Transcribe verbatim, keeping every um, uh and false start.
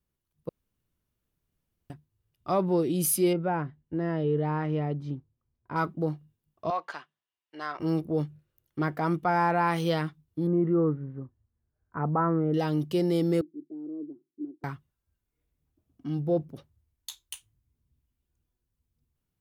Ọ bụ isi ebe a na-ere ahịa ji, akpụ, ọka na nkwụ maka mpaghara ahịa mmiri ozuzo agbanweela nke na-emepụta rọba maka mbupụ.